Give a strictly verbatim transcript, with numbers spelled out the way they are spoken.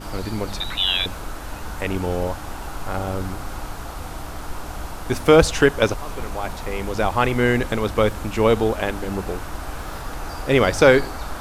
I didn't want to anymore. Um, this first trip as a husband and wife team was our honeymoon, and it was both enjoyable and memorable. Anyway, so